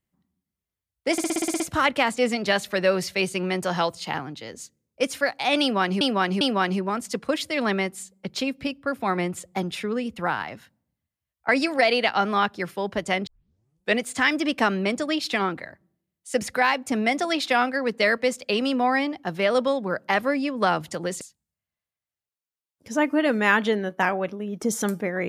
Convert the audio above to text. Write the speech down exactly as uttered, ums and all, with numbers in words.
This, this podcast isn't just for those facing mental health challenges. It's for anyone who, anyone, who, anyone who wants to push their limits, achieve peak performance, and truly thrive. Are you ready to unlock your full potential? Then it's time to become mentally stronger. Subscribe to Mentally Stronger with therapist Amy Morin, available wherever you love to listen. Because I could imagine that that would lead to some very